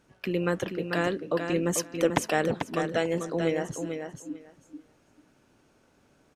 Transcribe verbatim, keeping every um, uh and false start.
Clima tropical o clima subtropical, montañas húmedas.